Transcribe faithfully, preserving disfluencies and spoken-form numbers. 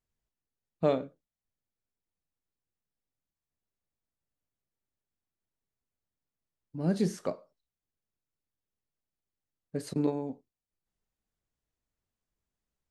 はい。マジっすか？え、その、